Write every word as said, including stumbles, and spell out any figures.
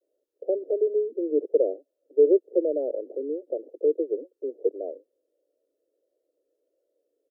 थानसालिनि इन्जुरफोरा जोबोद समायना अन्थाइनि दानख'थायफोरजों बुंफबनाय।